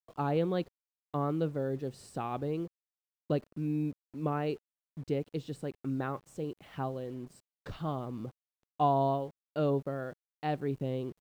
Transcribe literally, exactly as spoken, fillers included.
I am like on the verge of sobbing. Like m- my dick is just like Mount Saint Helens cum all over everything.